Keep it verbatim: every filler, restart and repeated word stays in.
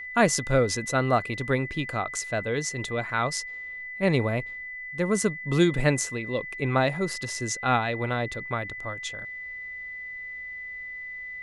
I suppose it's unlucky to bring peacock's feathers into a house. Anyway, there was a blue pencil-y look in my hostess's eye when I took my departure.